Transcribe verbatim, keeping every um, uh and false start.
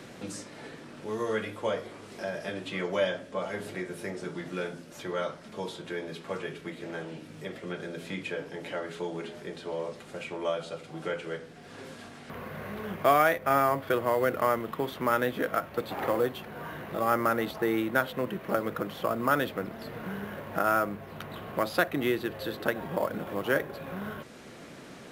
We're already quite uh, energy aware, but hopefully the things that we've learned throughout the course of doing this project we can then implement in the future and carry forward into our professional lives after we graduate. Hi, I'm Phil Harwin. I'm a course manager at Dudley College and I manage the National Diploma in Countryside Management. Um, my second year is just taking part in the project.